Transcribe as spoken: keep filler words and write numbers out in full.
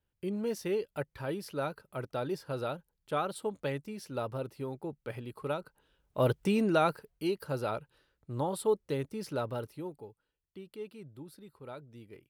इनमें से अट्ठाईस लाख अड़तालीस हजार चार सौ पैंतीस लाभार्थियों को पहली खुराक और तीन लाख एक हजार नौ सौ तैंतीस लाभार्थियों को टीके की दूसरी खुराक दी गई।